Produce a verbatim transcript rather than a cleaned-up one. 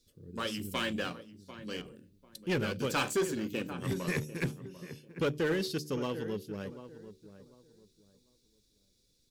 Right, you find out later. You know, the but, toxicity came from her mother. But there is just a level of like,